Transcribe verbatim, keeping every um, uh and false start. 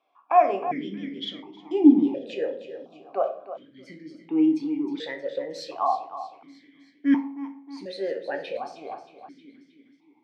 二零二零年的时候，一年就对这个是堆积如山的东西哦，嗯，是不是完全是？